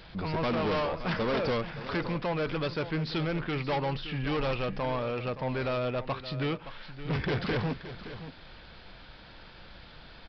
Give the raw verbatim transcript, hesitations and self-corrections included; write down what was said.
Comment ça va? Ça va et toi? Très content d'être là, bah, ça fait une semaine que je dors dans le studio, là j'attends, euh, j'attendais la, la partie deux, donc euh, très content.